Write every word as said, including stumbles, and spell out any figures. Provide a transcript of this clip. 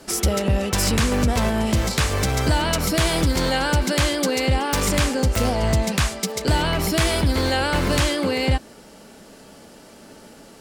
Still hurt too much. Laughing and loving without a single care. Laughing and loving without